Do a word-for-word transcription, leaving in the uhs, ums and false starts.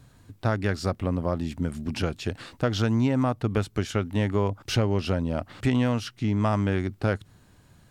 tak jak zaplanowaliśmy w budżecie. Także nie ma to bezpośredniego przełożenia. Pieniążki mamy tak,